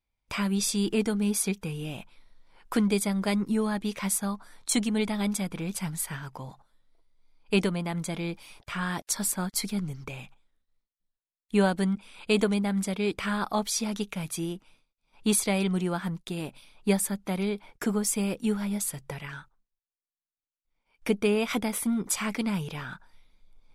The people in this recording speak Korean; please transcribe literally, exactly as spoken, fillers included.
다윗이 에돔에 있을 때에 군대 장관 요압이 가서 죽임을 당한 자들을 장사하고 에돔의 남자를 다 쳐서 죽였는데 요압은 에돔의 남자를 다 없이 하기까지 이스라엘 무리와 함께 여섯 달을 그곳에 유하였었더라. 그때의 하닷은 작은 아이라